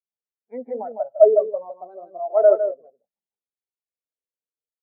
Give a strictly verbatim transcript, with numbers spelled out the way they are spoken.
entry ಮಾಡ್ತಾರೆ five ಅಂತ what ever